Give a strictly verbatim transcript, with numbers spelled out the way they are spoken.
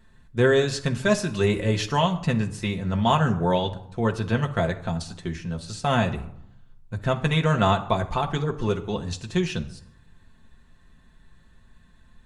There is confessedly a strong tendency in the modern world towards a democratic constitution of society, accompanied or not by popular political institutions.